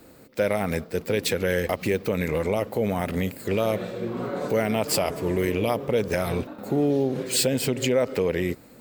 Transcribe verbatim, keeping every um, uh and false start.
Terane de trecere a pietonilor la Comarnic, la Poiana Țapului, la Predeal, cu sensuri giratorii.